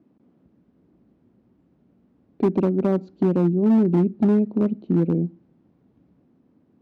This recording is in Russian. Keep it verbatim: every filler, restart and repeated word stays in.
Петроградский район, элитные квартиры.